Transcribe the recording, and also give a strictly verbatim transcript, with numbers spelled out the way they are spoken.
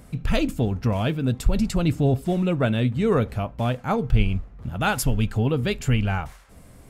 He paid for drive in the twenty twenty-four Formula Renault Euro Cup by Alpine. Now that's what we call a victory lap.